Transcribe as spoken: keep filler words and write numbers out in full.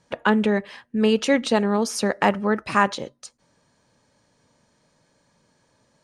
under Major General Sir Edward Paget.